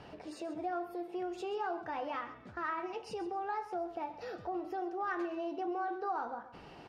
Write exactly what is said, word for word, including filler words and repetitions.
Și vreau să fiu și eu ca ea, harnic și bun la suflet, cum sunt oamenii din Moldova.